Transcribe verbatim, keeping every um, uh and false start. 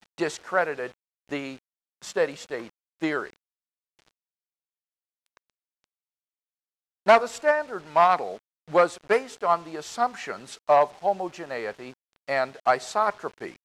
discredited the steady state theory. Now, the Standard Model was based on the assumptions of homogeneity and isotropy.